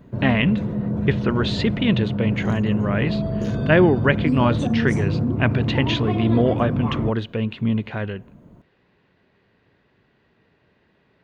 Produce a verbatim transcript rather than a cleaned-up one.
And if the recipient has been trained in RAISE, they will recognise the triggers and potentially be more open to what is being communicated.